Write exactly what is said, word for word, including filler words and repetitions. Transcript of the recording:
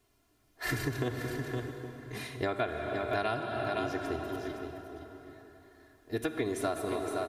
いや、わかる。ならんならん。飲食店って。特にさ、そのさ、